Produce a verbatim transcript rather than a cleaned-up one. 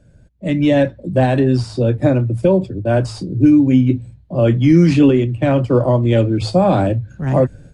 And yet that is uh, kind of the filter. That's who we uh, usually encounter on the other side. Right. Are